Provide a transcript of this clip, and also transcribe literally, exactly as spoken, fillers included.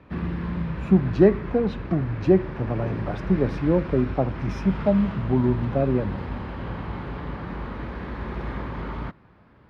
Subjectes objecte de la investigació que hi participen voluntàriament.